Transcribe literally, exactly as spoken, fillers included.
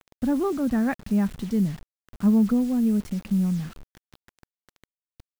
But I won't go directly after dinner. I will go while you are taking your nap.